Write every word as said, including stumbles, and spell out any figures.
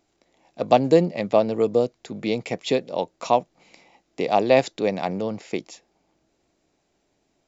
abandoned and vulnerable to being captured or culled they are left to an unknown fate